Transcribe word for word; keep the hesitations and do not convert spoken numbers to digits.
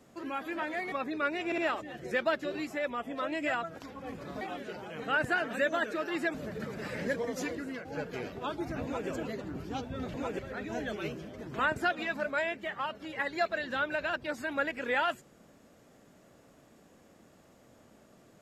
माफी मांगेंगे माफी मांगेंगे आप ज़ेबा चौधरी से माफी मांगेंगे आप? खान साहब ज़ेबा चौधरी से पीछे क्यों नहीं हटते? खान साहब ये फरमाएं कि आपकी अहलिया पर इल्जाम लगा कि उसने मलिक रियाज